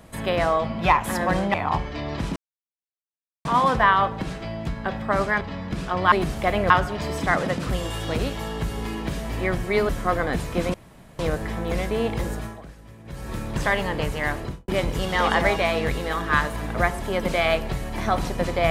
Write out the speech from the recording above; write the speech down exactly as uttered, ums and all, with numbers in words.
scale. Yes, um, we're scale. All about a program allows getting allows you to start with a clean slate. You're really a program that's giving you a community and support. Starting on day zero, you get an email every day. Your email has a recipe of the day, a health tip of the day.